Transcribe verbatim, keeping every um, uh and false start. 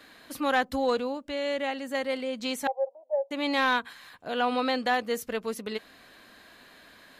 moratoriu pe realizarea legii. S-a vorbit de asemenea la un moment dat despre posibilitatea